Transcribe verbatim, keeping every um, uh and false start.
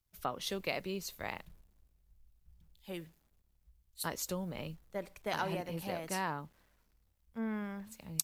fault. She'll get abused for it. Who? Like Stormy. The, the, oh yeah, the kid. Little girl. Mm. That's the only